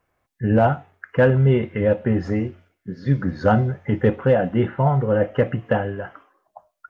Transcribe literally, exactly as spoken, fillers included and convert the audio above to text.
Là, calmé et apaisé, Zhuge Zhan était prêt à défendre la capitale.